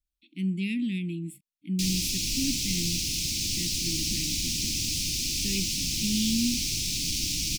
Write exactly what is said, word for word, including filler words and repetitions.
and their learnings, and when you support them, that's when the parent teaches. So it's being